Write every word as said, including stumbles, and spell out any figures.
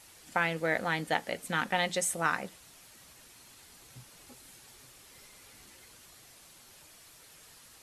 find where it lines up. It's not going to just slide.